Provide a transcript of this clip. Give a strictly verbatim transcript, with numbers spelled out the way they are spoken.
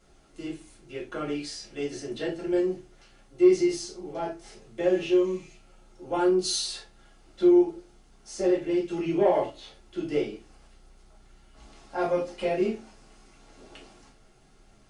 Dear colleagues, ladies and gentlemen, this is what Belgium wants to celebrate, to reward today. Abbot Kelly,